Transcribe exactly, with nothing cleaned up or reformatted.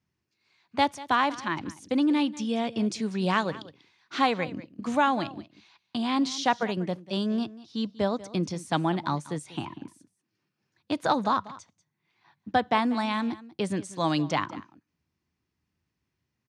That's five times spinning an idea into reality, hiring, growing, and shepherding the thing he built into someone else's hands. It's a lot. But Ben Lamb isn't slowing down.